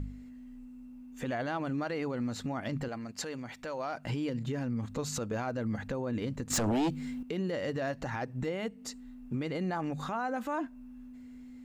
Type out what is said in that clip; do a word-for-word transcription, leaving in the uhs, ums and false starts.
في الإعلام المرئي والمسموع أنت لما تسوي محتوى هي الجهة المختصة بهذا المحتوى اللي أنت تسويه، إلا إذا تحديت من إنها مخالفة